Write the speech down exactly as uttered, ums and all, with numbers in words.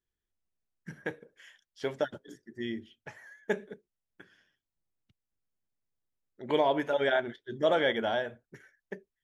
شفت على الفيس كتير. جول عبيط قوي يعني، مش للدرجه يا جدعان.